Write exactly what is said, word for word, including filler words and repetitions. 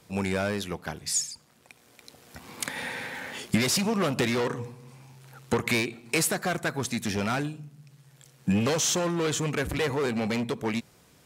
comunidades locales. Y decimos lo anterior porque esta Carta Constitucional no solo es un reflejo del momento político